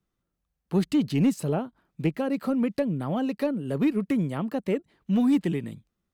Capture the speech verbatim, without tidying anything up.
ᱯᱩᱥᱴᱤ ᱡᱤᱱᱤᱥ ᱥᱟᱞᱟᱜ ᱵᱮᱠᱟᱨᱤ ᱠᱷᱚᱱ ᱢᱤᱫᱴᱟᱝ ᱱᱟᱣᱟ ᱞᱮᱠᱟᱱ ᱞᱟᱹᱵᱤᱫ ᱨᱩᱴᱤᱧ ᱧᱟᱢ ᱠᱟᱛᱮᱫ ᱢᱩᱦᱤᱛ ᱞᱤᱱᱟᱹᱧ ᱾